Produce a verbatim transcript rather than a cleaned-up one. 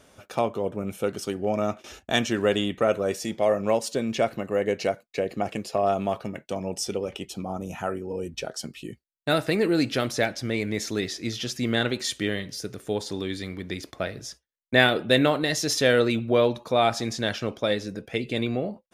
Carl Godwin, Fergus Lee Warner, Andrew Reddy, Brad Lacey, Byron Ralston, Jack McGregor, Jack, Jake McIntyre, Michael McDonald, Sitaleki Tamani, Harry Lloyd, Jackson Pugh. Now, the thing that really jumps out to me in this list is just the amount of experience that the Force are losing with these players. Now, they're not necessarily world-class international players at the peak anymore,